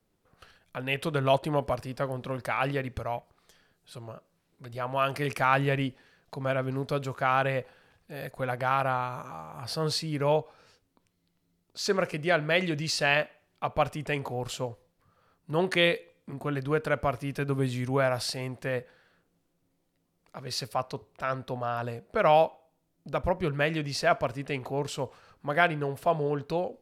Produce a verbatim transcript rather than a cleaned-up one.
Al netto dell'ottima partita contro il Cagliari, però, insomma, vediamo anche il Cagliari come era venuto a giocare eh, quella gara a San Siro. Sembra che dia il meglio di sé a partita in corso. Non che in quelle due o tre partite dove Giroud era assente avesse fatto tanto male, però dà proprio il meglio di sé a partita in corso. Magari non fa molto,